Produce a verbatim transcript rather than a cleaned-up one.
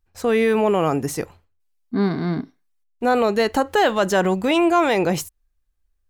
そういうものなんですよ。うんうん。なので例えばじゃあログイン画面が